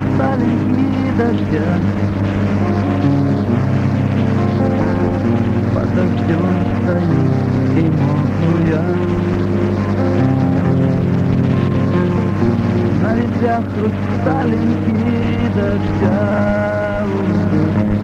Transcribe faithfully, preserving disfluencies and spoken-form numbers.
Соленьки дождя, под дождем стою и мокну я. На ветвях хрусталеньки дождя.